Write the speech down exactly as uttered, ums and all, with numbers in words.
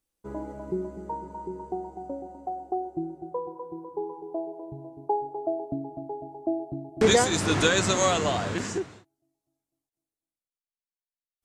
This is the days of our lives.